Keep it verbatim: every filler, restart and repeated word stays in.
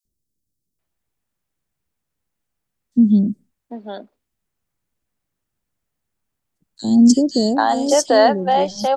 Hı hı. Hı hı. Bence de Bence ve de şey ve olunca şey